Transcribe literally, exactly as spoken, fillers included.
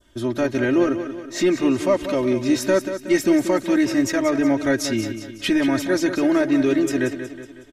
rezultatele lor, simplul fapt că au existat este un factor esențial al democrației și demonstrează că una din dorințele